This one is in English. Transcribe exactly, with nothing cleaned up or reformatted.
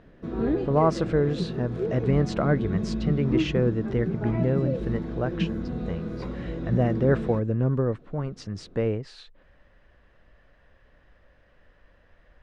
Philosophers have advanced arguments tending to show that there can be no infinite collections of things, and that therefore the number of points in space